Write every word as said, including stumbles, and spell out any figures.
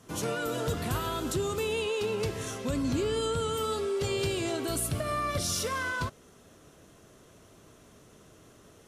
True, come to me when you need the special.